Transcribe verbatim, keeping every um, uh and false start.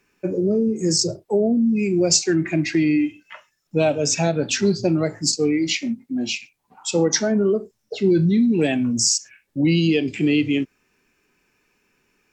Hawaii is the only Western country that has had a Truth and Reconciliation Commission. So we're trying to look through a new lens, we and Canadians.